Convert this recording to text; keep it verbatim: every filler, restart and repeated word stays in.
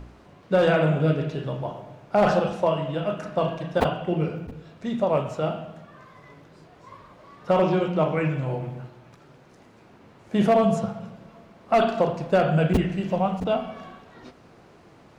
لا يعلم ذلك إلا الله. آخر إحصائية، أكثر كتاب طبع في فرنسا ترجمة الأربعين النووية في فرنسا. أكثر كتاب مبيع في فرنسا